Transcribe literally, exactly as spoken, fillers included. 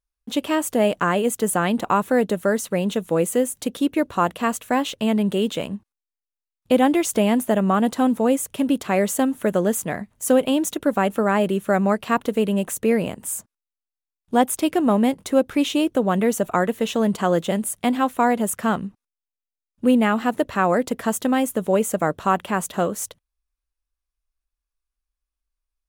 Jocasta A I is designed to offer a diverse range of voices to keep your podcast fresh and engaging. It understands that a monotone voice can be tiresome for the listener, so it aims to provide variety for a more captivating experience. Let's take a moment to appreciate the wonders of artificial intelligence and how far it has come. We now have the power to customize the voice of our podcast host.